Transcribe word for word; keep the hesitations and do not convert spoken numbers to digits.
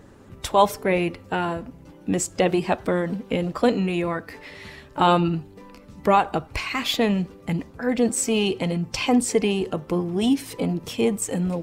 twelfth grade, uh, Miss Debbie Hepburn in Clinton, New York, um, brought a passion, an urgency, an intensity, a belief in kids and the